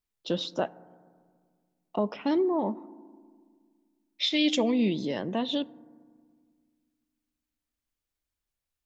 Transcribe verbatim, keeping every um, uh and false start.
就是在 Okamo 是一种语言，但是